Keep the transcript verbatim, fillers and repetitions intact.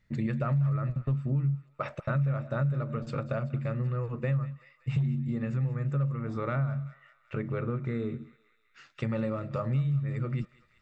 tú y yo estábamos hablando full, bastante, bastante, la profesora estaba explicando un nuevo tema y, y en ese momento la profesora, recuerdo que, que me levantó a mí, me dijo que